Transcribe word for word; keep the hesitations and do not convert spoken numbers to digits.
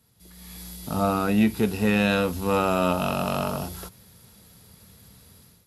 Uh, you could have uh,